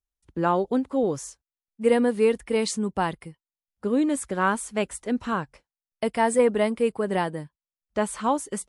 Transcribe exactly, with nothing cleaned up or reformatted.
Blau und groß. Grama verde cresce no parque. Grünes Gras wächst im Park. A casa é branca e quadrada. Das Haus ist